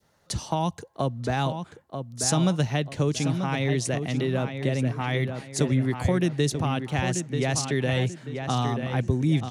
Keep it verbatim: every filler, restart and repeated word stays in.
talk about, talk about some of the head coaching hires head coaching that ended up getting hired. So we recorded this podcast recorded this yesterday. Podcast yesterday. Um, I believe